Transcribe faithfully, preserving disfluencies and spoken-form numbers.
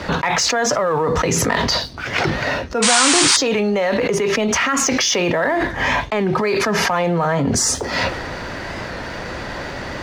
extras or a replacement. The rounded shading nib is a fantastic shader and great for fine lines.